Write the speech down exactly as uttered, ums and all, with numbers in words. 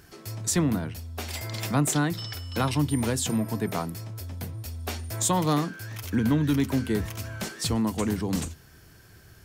C'est mon âge. vingt-cinq, l'argent qui me reste sur mon compte épargne. cent vingt, le nombre de mes conquêtes, si on en croit les journaux.